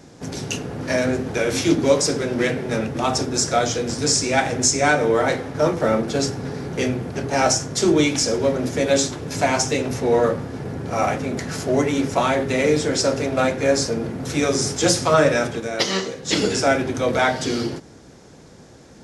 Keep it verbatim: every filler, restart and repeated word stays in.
And a few books have been written and lots of discussions. Just in Seattle, where I come from, just in the past two weeks, a woman finished fasting for, uh, I think, forty-five days or something like this, and feels just fine after that. She decided to go back to